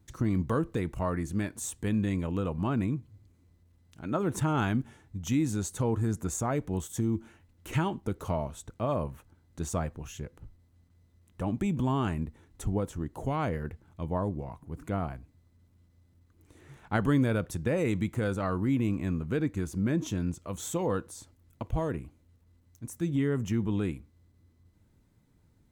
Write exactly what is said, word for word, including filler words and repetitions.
cream birthday parties meant spending a little money. Another time, Jesus told his disciples to count the cost of discipleship. Don't be blind to what's required of our walk with God. I bring that up today because our reading in Leviticus mentions, of sorts, a party. It's the year of Jubilee.